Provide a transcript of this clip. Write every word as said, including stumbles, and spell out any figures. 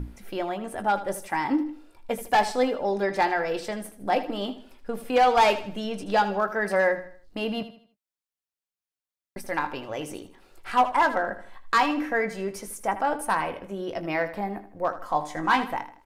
feelings about this trend, especially older generations like me who feel like these young workers are maybe they're not being lazy. However, I encourage you to step outside of the American work culture mindset.